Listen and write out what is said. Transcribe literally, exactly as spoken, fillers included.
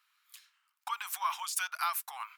Cote d'Ivoire hosted AFCON.